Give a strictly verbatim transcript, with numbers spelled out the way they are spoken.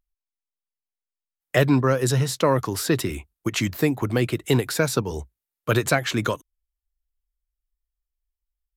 Edinburgh is a historical city, which you'd think would make it inaccessible, but it's actually got